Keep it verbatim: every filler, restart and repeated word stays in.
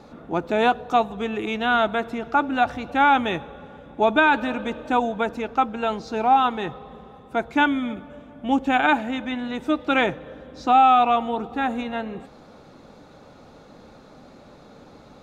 وتيقظ بالإنابة قبل ختامه، وبادر بالتوبة قبل انصرامه، فكم متأهب لفطره صار مرتهنا